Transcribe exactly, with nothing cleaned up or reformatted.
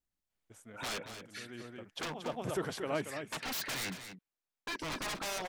ですね。はいはい。それで言ったら、チャーハンとかしかないです。確かに。なかなか